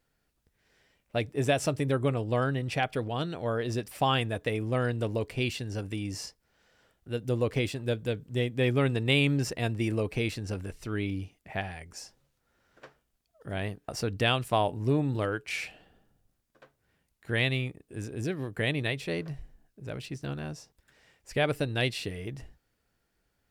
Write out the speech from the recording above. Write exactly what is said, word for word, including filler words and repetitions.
Like, is that something they're going to learn in chapter one, or is it fine that they learn the locations of these, the, the location, the, the, they, they learn the names and the locations of the three hags, right? So Downfall, Loomlurch, Granny, is, is it Granny Nightshade? Is that what she's known as? Skabatha Nightshade.